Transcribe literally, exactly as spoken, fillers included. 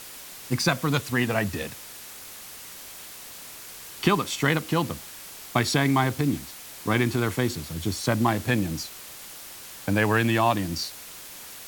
except for the three that I did. Killed them, straight up killed them by saying my opinions right into their faces. I just said my opinions, and they were in the audience,